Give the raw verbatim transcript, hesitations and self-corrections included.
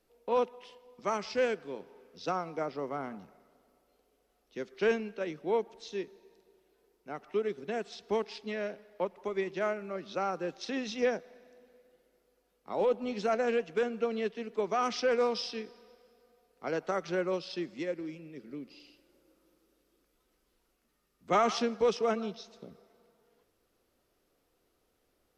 od waszego zaangażowania. Dziewczęta i chłopcy, na których wnet spocznie odpowiedzialność za decyzje, a od nich zależeć będą nie tylko wasze losy, ale także losy wielu innych ludzi. Waszym posłannictwem